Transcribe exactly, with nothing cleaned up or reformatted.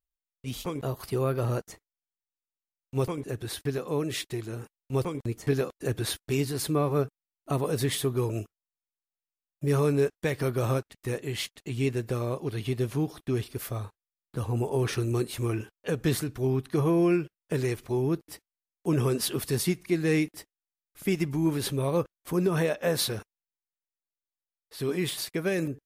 ich acht Jahre hat, muss etwas wieder anstellen, muss nicht wieder etwas Beses machen, aber es ist so gegangen. Wir haben einen Bäcker gehabt, der ist jede Tag oder jede Woche durchgefahren. Da haben wir auch schon manchmal ein bisschen Brot geholt, ein Leib Brot, und haben es auf der Seite gelegt, wie die Buben es machen, von nachher essen. So ist's gewesen.